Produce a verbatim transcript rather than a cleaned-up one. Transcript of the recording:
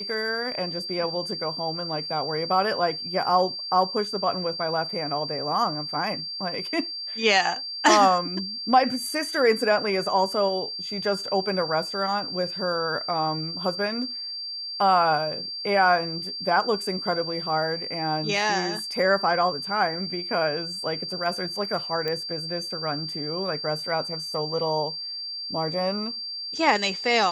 and just be able to go home and like not worry about it. Like, yeah, I'll I'll push the button with my left hand all day long. I'm fine. Like, yeah. um, my sister, incidentally, is also, she just opened a restaurant with her um husband. Uh, and that looks incredibly hard, and yeah. she's terrified all the time because like it's a restaurant, it's like the hardest business to run too. Like restaurants have so little margin. Yeah, and they fail